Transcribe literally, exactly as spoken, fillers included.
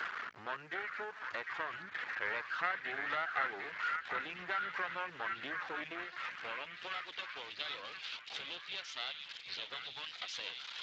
মন্দিৰটোত এখন ৰেখা দেউলা আৰু কলিংগানক্ৰমৰ মন্দিৰ শৈলীৰ পৰম্পৰাগত পৰ্যায়ৰ খলপীয়া ছাদ জগমোহন আছে।